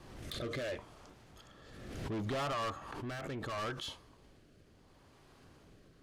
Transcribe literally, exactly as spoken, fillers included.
Okay, we've got our mapping cards.